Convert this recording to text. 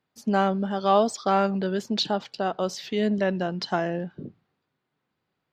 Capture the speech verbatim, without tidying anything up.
Es nahmen herausragende Wissenschaftler aus vielen Ländern teil.